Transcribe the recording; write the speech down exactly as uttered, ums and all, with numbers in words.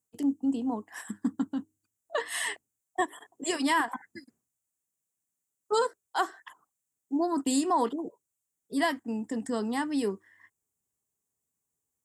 từng từng tí một. Ví dụ nha. Ừ, ơ, mua một tí một ấy. Ý là, ừm, thường thường nhá, ví dụ